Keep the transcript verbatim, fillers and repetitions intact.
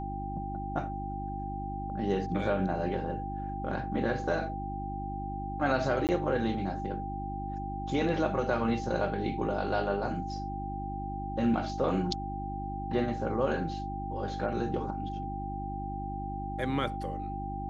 Ellos no saben nada que hacer. Mira, esta me la sabría por eliminación. ¿Quién es la protagonista de la película La La Land? ¿Emma Stone, Jennifer Lawrence o Scarlett Johansson? Emma Stone.